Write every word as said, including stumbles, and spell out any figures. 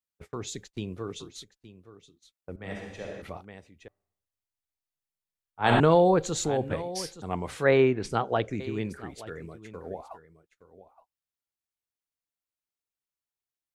the first sixteen verses, sixteen verses of Matthew chapter five. Matthew chapter. I know it's a slow pace, and I'm afraid it's not likely to increase very much for a while.